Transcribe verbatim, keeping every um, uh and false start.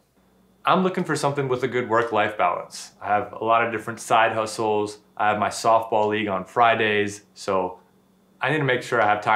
I'm looking for something with a good work-life balance. I have a lot of different side hustles. I have my softball league on Fridays, so I need to make sure I have time